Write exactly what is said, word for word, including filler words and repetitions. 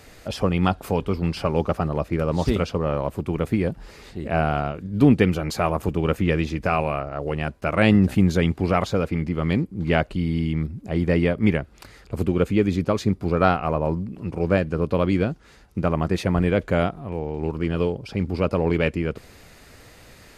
a Sony Mac Photos, un saló que fan a la Fira de Mostres sí. sobre la fotografia. Sí. Eh, d'un temps ençà la fotografia digital ha guanyat terreny sí. fins a imposar-se definitivament. Hi ha qui ahir deia, mira, la fotografia digital s'imposarà a la del rodet de tota la vida de la mateixa manera que l'ordinador s'ha imposat a l'Olivetti de tot.